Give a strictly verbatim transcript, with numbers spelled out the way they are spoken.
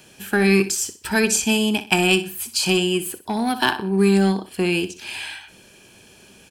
fruit, protein, eggs, cheese, all of that real food.